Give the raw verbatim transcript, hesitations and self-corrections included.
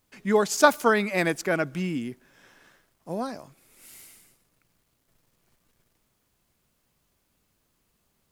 You're suffering and it's going to be a while.